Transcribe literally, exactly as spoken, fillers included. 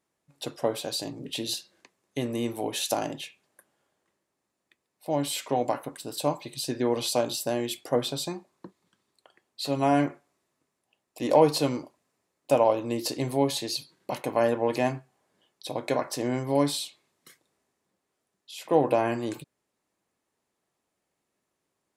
to processing, which is in the invoice stage. If I scroll back up to the top, you can see the order status there is processing. So now the item that I need to invoice is back available again. So I go back to invoice, scroll down, and you can